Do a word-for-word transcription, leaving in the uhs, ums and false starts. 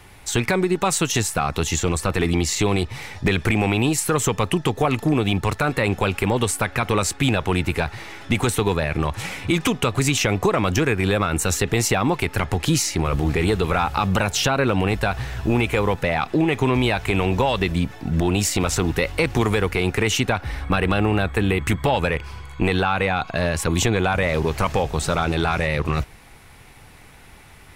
Il cambio di passo c'è stato, ci sono state le dimissioni del primo ministro, soprattutto qualcuno di importante ha in qualche modo staccato la spina politica di questo governo. Il tutto acquisisce ancora maggiore rilevanza se pensiamo che tra pochissimo la Bulgaria dovrà abbracciare la moneta unica europea, un'economia che non gode di buonissima salute, è pur vero che è in crescita, ma rimane una delle più povere nell'area, eh, stavo dicendo nell'area euro, tra poco sarà nell'area euro.